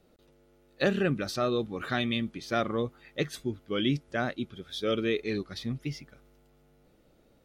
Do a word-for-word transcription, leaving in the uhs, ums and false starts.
Es reemplazado por Jaime Pizarro, exfutbolista y profesor de educación física.